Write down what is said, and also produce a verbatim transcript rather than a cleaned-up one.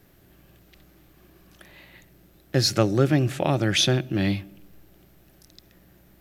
As the living Father sent me,